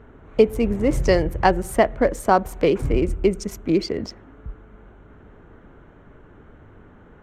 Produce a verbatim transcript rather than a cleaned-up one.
Its existence as a separate subspecies is disputed.